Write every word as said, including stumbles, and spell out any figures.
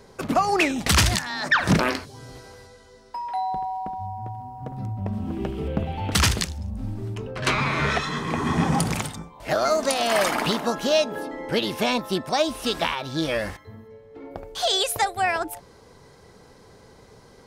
Pony! Hello there, people kids. Pretty fancy place you got here. He's the world's